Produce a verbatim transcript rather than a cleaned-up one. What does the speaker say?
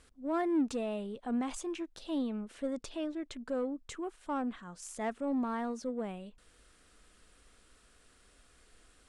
One day a messenger came for the tailor to go to a farmhouse several miles away.